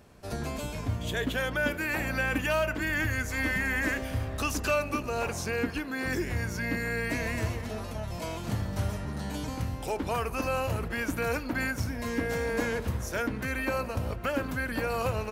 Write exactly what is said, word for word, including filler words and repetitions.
Çekemediler yar bizi, kıskandılar sevgimizi. Kopardılar bizden bizi, sen bir yana ben bir yana.